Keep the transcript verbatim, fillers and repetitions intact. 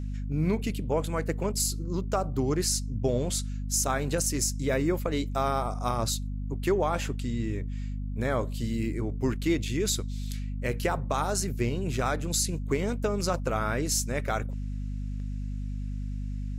No kickbox, no Muay Thai, quantos lutadores bons saem de Assis? E aí eu falei, a, a, o que eu acho que, né, o, que, o porquê disso é que a base vem já de uns cinquenta anos atrás, né, cara?